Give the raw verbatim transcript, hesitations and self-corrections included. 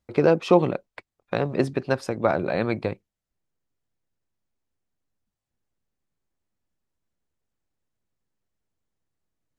كده بشغلك، فاهم؟ اثبت نفسك بقى الايام الجايه.